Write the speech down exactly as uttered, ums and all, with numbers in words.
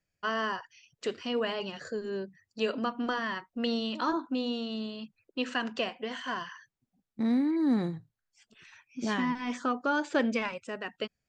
ว่าจุดให้แวะอย่างเงี้ยคือเยอะมากๆมีอ๋อมีมีฟาร์มแกะด้วยค่ะอืมได้ใช่เขาก็ส่วนใหญ่จะแบบเป็น